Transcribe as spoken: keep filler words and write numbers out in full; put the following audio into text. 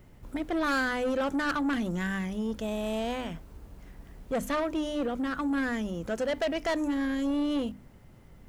ไม่เป็นไรรอบหน้าเอาใหม่ไงแกอย่าเศร้าดีรอบหน้าเอาใหม่เราจะได้ไปด้วยกันไง